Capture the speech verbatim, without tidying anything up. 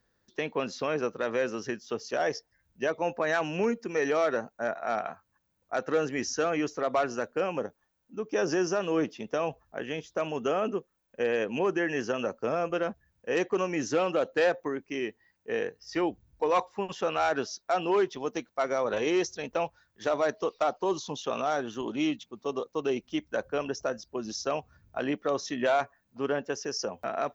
tem condições, através das redes sociais, de acompanhar muito melhor a, a, a transmissão e os trabalhos da Câmara do que às vezes à noite. Então, a gente está mudando, é, modernizando a Câmara, é, economizando até, porque é, se eu coloco funcionários à noite, vou ter que pagar hora extra, então já vai estar to, todos os funcionários, jurídico, todo, toda a equipe da Câmara está à disposição ali para auxiliar durante a sessão. A, a